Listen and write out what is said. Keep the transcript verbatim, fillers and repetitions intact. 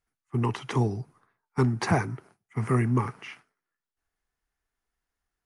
for not at all, and ten for very much.